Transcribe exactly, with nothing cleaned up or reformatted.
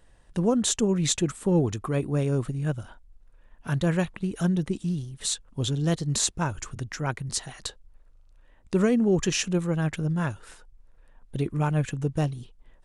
The one story stood forward a great way over the other, and directly under the eaves was a leaden spout with a dragon's head. The rainwater should have run out of the mouth, but it ran out of the belly